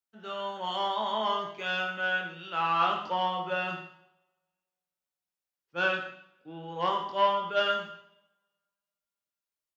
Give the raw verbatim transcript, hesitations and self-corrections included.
أدراك ما العقبة فك رقبة